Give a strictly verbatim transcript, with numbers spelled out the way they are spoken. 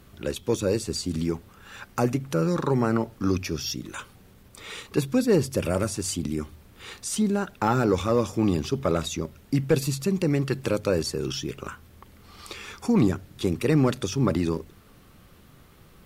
la esposa de Cecilio, al dictador romano Lucio Sila. Después de desterrar a Cecilio, Sila ha alojado a Junia en su palacio y persistentemente trata de seducirla. Junia, quien cree muerto su marido,